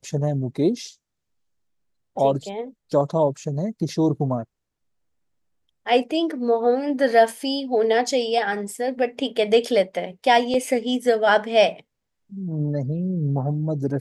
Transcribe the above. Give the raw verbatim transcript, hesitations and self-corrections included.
Option है मुकेश और ठीक है। चौथा ऑप्शन है किशोर कुमार। आई थिंक मोहम्मद रफी होना चाहिए आंसर, बट ठीक है देख लेते हैं क्या ये सही जवाब है। नहीं, मोहम्मद